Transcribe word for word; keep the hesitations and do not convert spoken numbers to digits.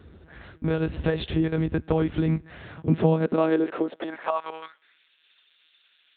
wer es festführen mit den Teufeln und vorher dran Kussbild gehabt,